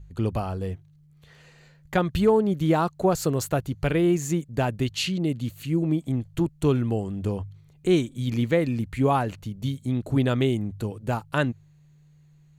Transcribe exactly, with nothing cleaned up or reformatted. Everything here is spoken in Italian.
globale. Campioni di acqua sono stati presi da decine di fiumi in tutto il mondo e i livelli più alti di inquinamento da